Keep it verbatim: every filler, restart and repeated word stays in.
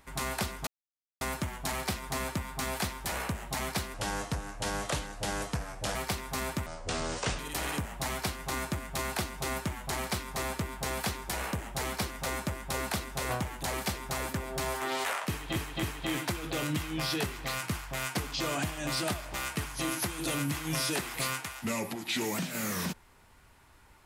Put your hands up if you feel the music. Now put your hands.